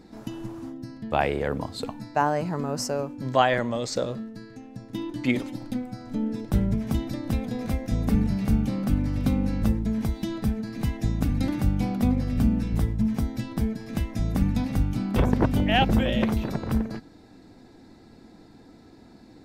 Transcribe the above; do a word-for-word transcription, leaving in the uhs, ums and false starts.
Valle Hermoso. Valle Hermoso. Valle Hermoso. Beautiful. Epic.